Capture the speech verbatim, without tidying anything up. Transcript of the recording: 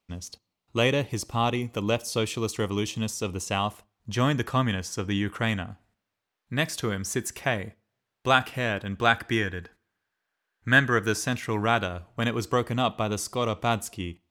Later, his party, the Left Socialist Revolutionists of the South, joined the Communists of the Ukraina. Next to him sits K, black-haired and black-bearded. Member of the Central Rada when it was broken up by the Skoropadsky